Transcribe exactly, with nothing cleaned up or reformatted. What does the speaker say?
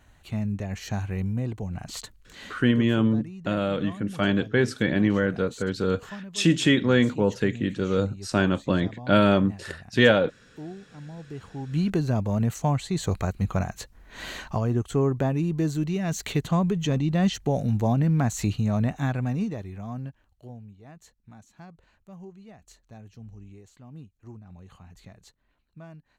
Ken در شهر ملبورن است. Premium, uh, you can find it basically anywhere that there's a cheat sheet link will take you to the sign up link. Um, so yeah. او اما به خوبی به زبان فارسی صحبت می کند. آقای دکتر بری به زودی از کتاب جدیدش با عنوان مسیحیان ارمنی در ایران، قومیت، مذهب و هویت در جمهوری اسلامی رونمایی خواهد کرد. من